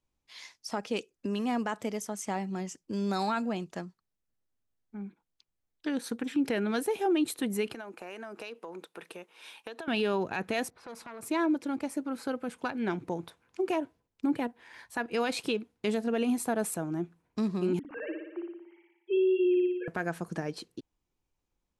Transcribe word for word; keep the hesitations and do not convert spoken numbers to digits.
Só que minha bateria social, irmãs, não aguenta. Hum. Eu super te entendo, mas é realmente tu dizer que não quer e não quer e ponto, porque eu também, eu, até as pessoas falam assim, ah, mas tu não quer ser professora particular? Não, ponto. Não quero, não quero. Sabe, eu acho que eu já trabalhei em restauração, né? Em Uhum. Para pagar a faculdade.